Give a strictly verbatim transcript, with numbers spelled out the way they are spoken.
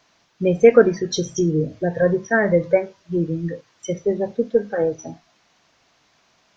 Nei secoli successivi la tradizione del Thanksgiving si estese a tutto il paese.